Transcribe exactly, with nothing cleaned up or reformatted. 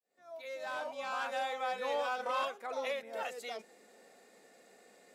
Que Damiana y Valeria Roca, esta